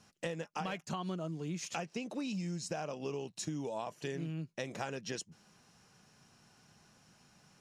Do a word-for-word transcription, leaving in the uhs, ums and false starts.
And Mike I, Tomlin unleashed. I think we use that a little too often mm. and kind of just